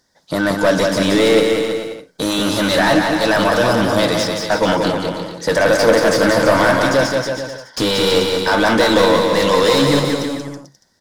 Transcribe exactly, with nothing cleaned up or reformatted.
en el cual describe en general el amor de las mujeres. O sea, como que se trata sobre canciones románticas que hablan de lo, de lo bello